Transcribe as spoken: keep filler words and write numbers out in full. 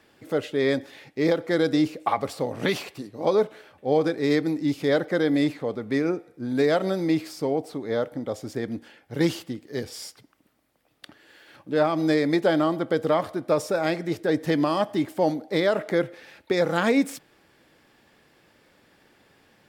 verstehen, ärgere dich, aber so richtig, oder? Oder eben, ich ärgere mich oder will lernen, mich so zu ärgern, dass es eben richtig ist. Und wir haben miteinander betrachtet, dass eigentlich die Thematik vom Ärger bereits